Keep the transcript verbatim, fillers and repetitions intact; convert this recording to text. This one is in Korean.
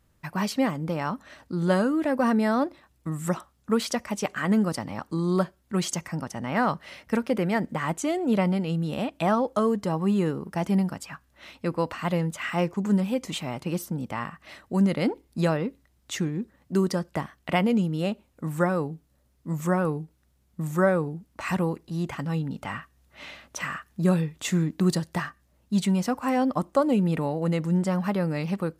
라고 하시면 안 돼요. low라고 하면 r로 시작하지 않은 거잖아요. l로 시작한 거잖아요. 그렇게 되면 낮은 이라는 의미의 low가 되는 거죠. 요거 발음 잘 구분을 해 두셔야 되겠습니다. 오늘은 열, 줄, 놓졌다 라는 의미의 row, row, row 바로 이 단어입니다. 자, 열, 줄, 놓졌다. 이 중에서 과연 어떤 의미로 오늘 문장 활용을 해볼까요?